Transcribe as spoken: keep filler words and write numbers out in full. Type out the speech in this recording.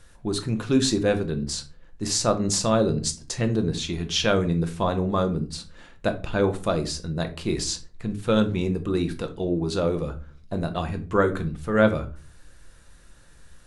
was conclusive evidence. This sudden silence, the tenderness she had shown in the final moments, that pale face and that kiss, confirmed me in the belief that all was over, and that I had broken forever.